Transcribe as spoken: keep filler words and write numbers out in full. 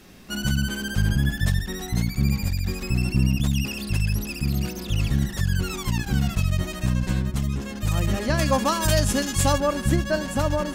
Ay, ay, ay, compadre, es el saborcito, el saborcito.